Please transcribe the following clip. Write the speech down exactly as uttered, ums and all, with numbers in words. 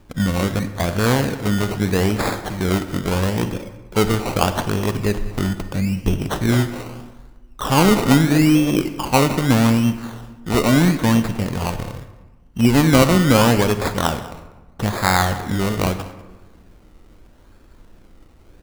Northern other was released to the world, oversaturated with fruit and bigotry. Call of Duty, Call of Des Moines, we're only going to get louder. You will never know what it's like to have your logic